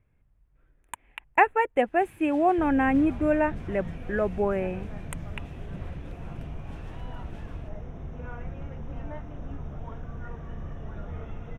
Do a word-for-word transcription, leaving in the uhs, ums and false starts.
Eƒe teƒe si wonɔna anyi ɖo la le lɔbɔe.